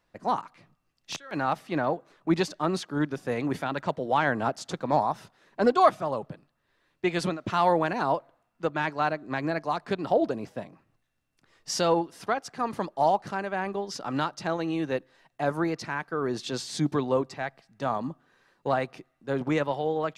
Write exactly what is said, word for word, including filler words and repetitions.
like, lock. Sure enough, you know, we just unscrewed the thing, we found a couple wire nuts, took them off, and the door fell open. Because when the power went out, the magnetic, magnetic lock couldn't hold anything. So threats come from all kind of angles. I'm not telling you that every attacker is just super low-tech dumb. Like, there, we have a whole electronic